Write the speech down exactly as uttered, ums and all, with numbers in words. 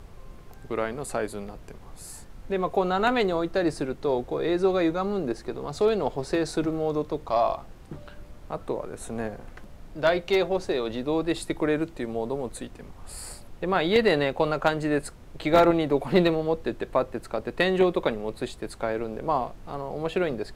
ぐらいのサイズになってます。で、まあ、こう斜めに置いたりするとこう映像が歪むんですけど、まあ、そういうのを補正するモードとか、あとはですね台形補正を自動でしてくれるっていうモードもついてます。で、まあ、家でねこんな感じで気軽にどこにでも持ってってパッて使って天井とかにも移して使えるんで、まあ、あの面白いんです